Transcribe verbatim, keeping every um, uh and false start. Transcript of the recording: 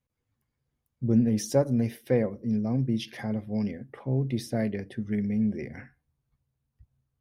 When it suddenly failed in Long Beach, California, Cole decided to remain there.